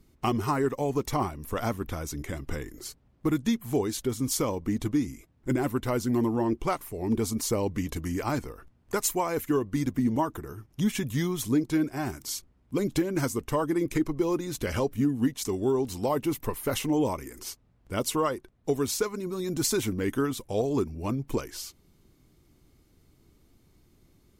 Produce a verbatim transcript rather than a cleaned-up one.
I'm hired all the time for advertising campaigns. But a deep voice doesn't sell B two B, and advertising on the wrong platform doesn't sell B two B either. That's why if you're a B two B marketer, you should use LinkedIn Ads. LinkedIn has the targeting capabilities to help you reach the world's largest professional audience. That's right, over seventy million decision makers all in one place.